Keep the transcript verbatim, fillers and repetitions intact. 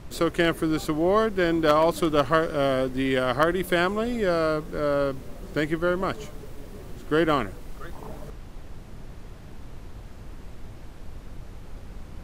SOCAN for this award, and uh, also the uh, the uh, Hardy family. Uh, uh, thank you very much. It's a great honor.